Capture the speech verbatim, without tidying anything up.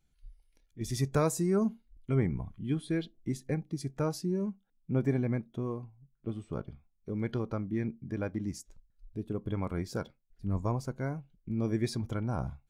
Y si, si está vacío, lo mismo. User is empty, si está vacío, no tiene elementos los usuarios. Es un método también de la plist. De hecho, lo podemos revisar. Si nos vamos acá, no debiese mostrar nada.